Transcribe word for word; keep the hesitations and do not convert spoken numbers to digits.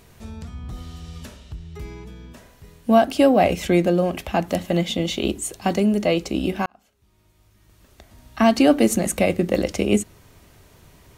Work your way through the Launchpad definition sheets, adding the data you have. Add your business capabilities